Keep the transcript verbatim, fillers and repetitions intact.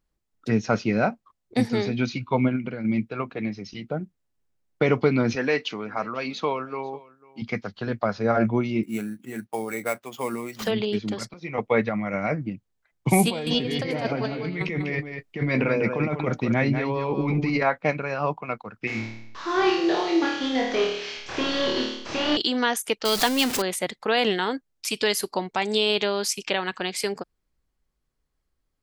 de saciedad. Entonces Ujú. ellos sí comen realmente lo que necesitan, pero pues no es el hecho, dejarlo ahí solo y qué tal que le pase algo y, y el, y el pobre gato solo y, y, pues un Solitos. gato si no puede llamar a alguien. ¿Cómo Sí, puede estoy de decir, hasta ayúdame acuerdo. que me, que me enredé con la cortina y llevo un día acá enredado con la cortina? Ay, no, imagínate. Sí, sí, y más que todo también puede ser cruel, ¿no? Si tú eres su compañero, si crea una conexión con